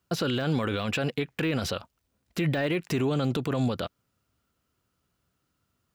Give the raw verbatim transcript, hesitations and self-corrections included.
हांगासल्ल्यान मडगांवच्यान एक ट्रेन आसा, ती डायरेक्ट तिरुअनंतपुरम वता.